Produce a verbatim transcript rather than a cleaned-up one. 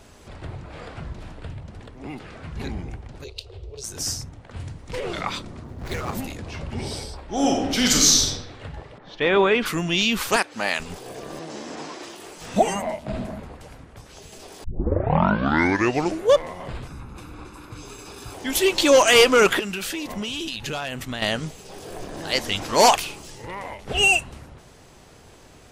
Like, what is this? Ah, get off the edge. Ooh, Jesus! Stay away from me, fat man. Whoop! You think your aimer can defeat me, giant man? I think not.